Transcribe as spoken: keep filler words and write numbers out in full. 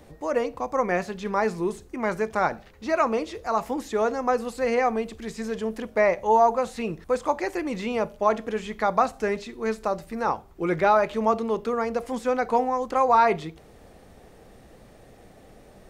porém com a promessa de mais luz e mais detalhe. Geralmente ela funciona, mas você realmente precisa de um tripé ou algo assim, pois qualquer tremidinha pode prejudicar bastante o resultado final. O legal é que o modo noturno ainda funciona com a ultra wide,